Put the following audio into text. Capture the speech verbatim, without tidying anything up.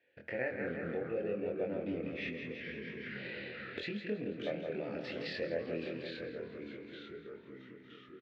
Krétním pohledem na Pána Ježíše. Přítomný Pan Doplácí se nadějí.